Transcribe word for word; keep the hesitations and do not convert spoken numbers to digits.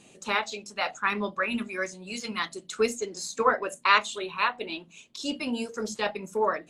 attaching to that primal brain of yours and using that to twist and distort what's actually happening, keeping you from stepping forward.